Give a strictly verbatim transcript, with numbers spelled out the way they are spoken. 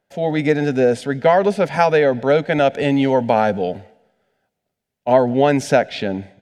before we get into this, regardless of how they are broken up in your Bible, are one section